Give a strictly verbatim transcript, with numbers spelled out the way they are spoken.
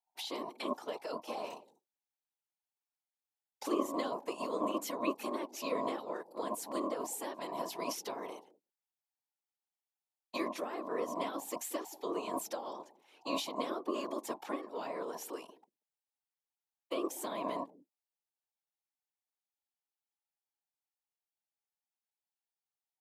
and click OK. Please note that you will need to reconnect to your network once Windows seven has restarted. Your driver is now successfully installed. You should now be able to print wirelessly. Thanks, Simon.